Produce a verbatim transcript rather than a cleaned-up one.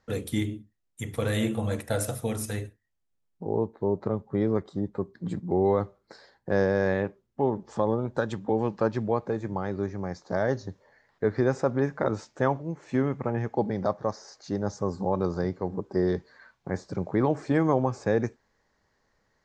por aqui e por aí, como é que tá essa força aí? Pô, tô tranquilo aqui, tô de boa. É, pô, falando em tá de boa, vou tá de boa até demais hoje mais tarde. Eu queria saber, cara, se tem algum filme pra me recomendar pra eu assistir nessas horas aí que eu vou ter mais tranquilo. Um filme ou uma série?